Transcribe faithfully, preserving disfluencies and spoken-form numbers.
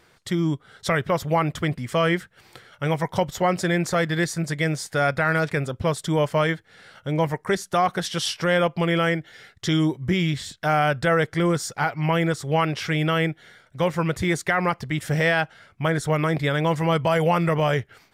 two, sorry, plus one twenty-five. I'm going for Cub Swanson inside the distance against uh, Darren Elkins at plus two oh five. I'm going for Chris Dawkins just straight up money line to beat uh, Derek Lewis at minus one thirty-nine. I'm going for Matthias Gamrat to beat Fahea minus one ninety. And I'm going for my boy Wonder Boy